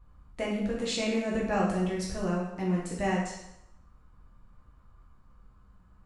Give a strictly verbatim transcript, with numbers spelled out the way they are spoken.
Then he put the chamois leather belt under his pillow and went to bed.